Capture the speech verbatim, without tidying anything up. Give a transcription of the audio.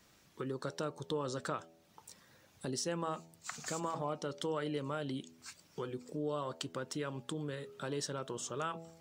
waliokataa kutoa zaka. Alisema kama hawatatoa ile mali walikuwa wakipatia Mtume alayhi salatu wasalam